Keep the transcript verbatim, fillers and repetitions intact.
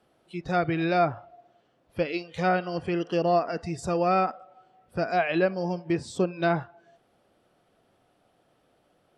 كتاب الله فإن كانوا في القراءة سواء فأعلمهم بالسنة